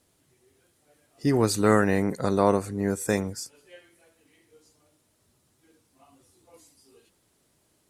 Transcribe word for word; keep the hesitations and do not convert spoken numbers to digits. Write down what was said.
He was learning a lot of new things.